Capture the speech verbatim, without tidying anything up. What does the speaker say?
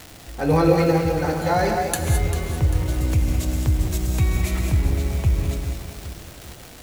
Halo-haloin naman yung lahat, guys.